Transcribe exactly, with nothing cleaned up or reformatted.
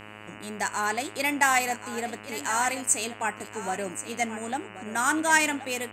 இந்த ஆலை இரண்டாயிரத்தி இருபத்தி ஆறில் செயல்பாட்டுக்கு வரும். இதன் மூலம் நான்காயிரம் பேருக்கு